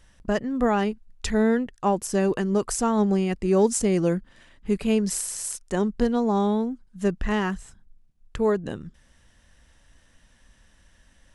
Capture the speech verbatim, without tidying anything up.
Button-Bright turned also and looked solemnly at the old sailor, who came stumping along the path toward them.